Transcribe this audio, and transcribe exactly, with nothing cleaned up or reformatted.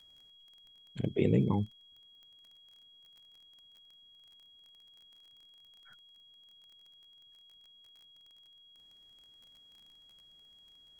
É bem legal.